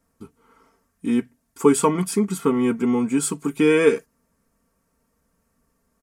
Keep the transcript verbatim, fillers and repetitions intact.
E foi só muito simples para mim abrir mão disso, porque